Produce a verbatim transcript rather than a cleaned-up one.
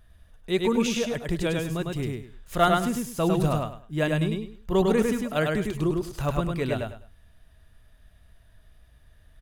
एकोणीसशे अठ्ठेचाळीस मध्ये फ्रान्सिस सौझा यांनी प्रोग्रेसिव्ह आर्टिस्ट ग्रुप स्थापन केला.